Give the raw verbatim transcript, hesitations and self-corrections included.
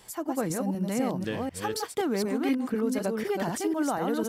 사고가 있었는데요. 네. 삼십 대 외국인 근로자가 크게 다친 걸로 알려졌습니다.